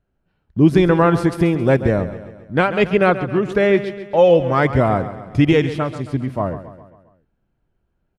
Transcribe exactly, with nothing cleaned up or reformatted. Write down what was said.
Losing in the round of sixteen, let down. Not making out the group stage, oh my God. T D A Deschamps needs to be fired.